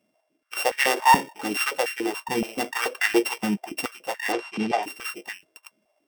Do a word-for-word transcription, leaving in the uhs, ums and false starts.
Kasu honetan, gaixotasun asko izateak ametsetan kutsatutakoa zinela uste zuten.